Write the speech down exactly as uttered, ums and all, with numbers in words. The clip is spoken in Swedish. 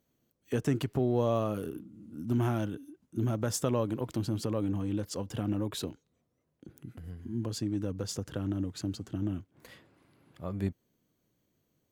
Jag tänker på uh, de här de här bästa lagen och de sämsta lagen har ju letts av tränare också. Mm. Vad säger vi där? Bästa tränare och sämsta tränare? Ja, vi